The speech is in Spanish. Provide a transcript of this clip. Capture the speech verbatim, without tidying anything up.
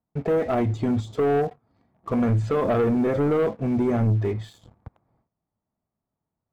iTunes Store comenzó a venderlo un día antes.